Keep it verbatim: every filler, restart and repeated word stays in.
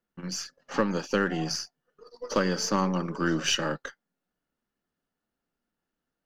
from the thirties. Play a song on Groove Shark.